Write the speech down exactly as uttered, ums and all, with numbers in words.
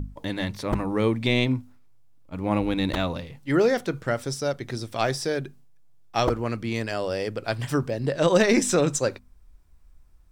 and it's on a road game, I'd want to win in L A. You really have to preface that, because if I said I would want to be in L A, but I've never been to L A, so it's like,